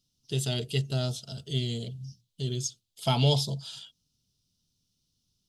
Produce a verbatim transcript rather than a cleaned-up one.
de saber que estás, eh, eres famoso.